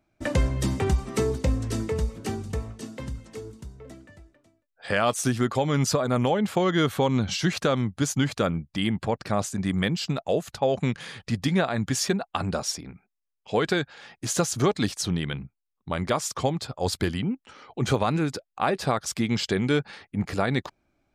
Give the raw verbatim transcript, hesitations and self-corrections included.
Herzlich willkommen zu einer neuen Folge von Schüchtern bis Nüchtern, dem Podcast, in dem Menschen auftauchen, die Dinge ein bisschen anders sehen. Heute ist das wörtlich zu nehmen. Mein Gast kommt aus Berlin und verwandelt Alltagsgegenstände in kleine